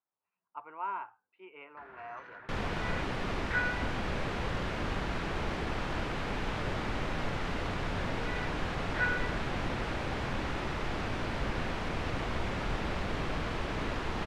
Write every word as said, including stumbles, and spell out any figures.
เอาเป็นว่าพี่เอ๊ะลงแล้วเดี๋ยว